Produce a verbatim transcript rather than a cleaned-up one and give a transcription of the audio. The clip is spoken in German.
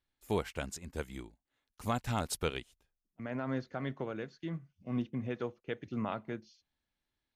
Vorstandsinterview. Quartalsbericht. Mein Name ist Kamil Kowalewski und ich bin Head of Capital Markets